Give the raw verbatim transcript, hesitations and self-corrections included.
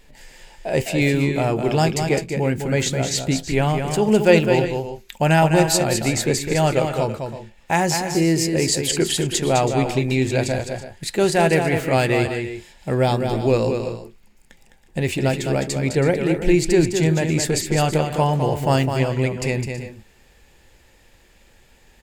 If you uh, would like to get more information about Speak P R, it's all available on our website at east west p r dot com, as is a subscription to our weekly newsletter, which goes out every Friday around the world. And if you'd like to write to me directly, please do, jim at east west p r dot com, or find me on LinkedIn.